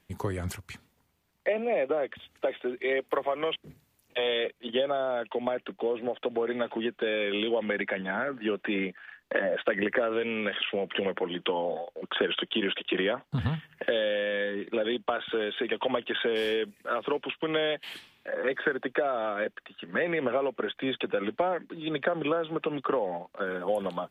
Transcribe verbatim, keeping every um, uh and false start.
οι άνθρωποι. Ε, ναι, εντάξει. Ε, προφανώς ε, για ένα κομμάτι του κόσμου αυτό μπορεί να ακούγεται λίγο αμερικανιά, διότι ε, στα αγγλικά δεν χρησιμοποιούμε πολύ το, ξέρεις, το κύριος και κυρία. Mm-hmm. Ε, δηλαδή πας σε, και ακόμα και σε ανθρώπους που είναι εξαιρετικά επιτυχημένοι, μεγάλο πρεστίζ κτλ. Γενικά μιλάς με το μικρό ε, όνομα.